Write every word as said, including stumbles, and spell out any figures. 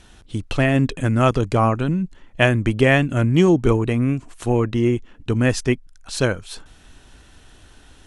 He planned another garden and began a new building for the domestic serfs.